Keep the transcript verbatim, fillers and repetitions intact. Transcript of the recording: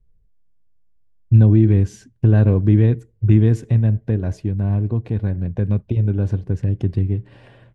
No vives, claro, vives, vives en antelación a algo que realmente no tienes la certeza de que llegue.